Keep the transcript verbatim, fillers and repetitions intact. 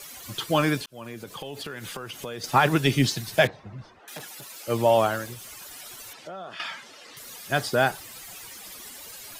twenty to twenty. The Colts are in first place, tied with the Houston Texans. Of all irony. Uh, that's that.